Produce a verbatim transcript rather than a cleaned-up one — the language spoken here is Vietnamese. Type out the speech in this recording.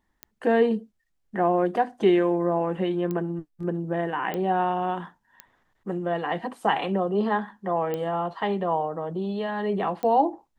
Ok, rồi chắc chiều rồi thì mình mình về lại ờ, mình về lại khách sạn rồi đi ha, rồi ờ, thay đồ rồi đi ờ, đi dạo phố.